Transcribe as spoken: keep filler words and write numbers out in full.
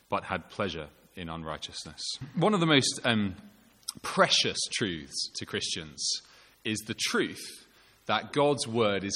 but had pleasure in unrighteousness. One of the most um, precious truths to Christians is the truth that God's word is